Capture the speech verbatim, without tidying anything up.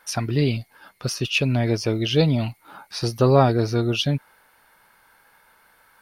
Ассамблеи, посвященная разоружению, создала разоруженческую